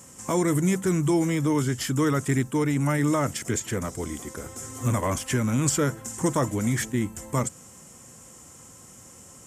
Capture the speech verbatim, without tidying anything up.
au revenit în două mii douăzeci și doi la teritorii mai largi pe scena politică. În avanscenă însă, protagoniștii partidului.